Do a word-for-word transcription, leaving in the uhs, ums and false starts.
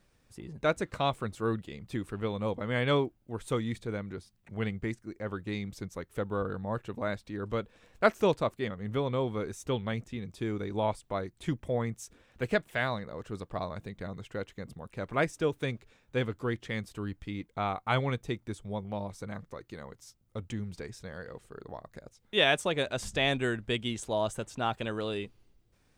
season. That's a conference road game, too, for Villanova. I mean, I know we're so used to them just winning basically every game since, like, February or March of last year, but that's still a tough game. I mean, Villanova is still nineteen and two. They lost by two points. They kept fouling, though, which was a problem, I think, down the stretch against Marquette. But I still think they have a great chance to repeat. Uh, I want to take this one loss and act like, you know, it's a doomsday scenario for the Wildcats. Yeah, it's like a, a standard Big East loss that's not going to really